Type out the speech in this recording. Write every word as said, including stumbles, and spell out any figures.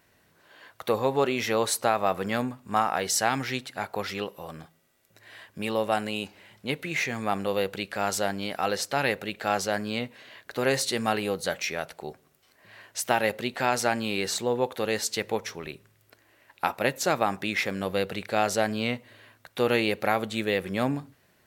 Kto hovorí, že ostáva v ňom, má aj sám žiť, ako žil on. Milovaní, nepíšem vám nové prikázanie, ale staré prikázanie, ktoré ste mali od začiatku. Staré prikázanie je slovo, ktoré ste počuli. A predsa vám píšem nové prikázanie, ktoré je pravdivé v ňom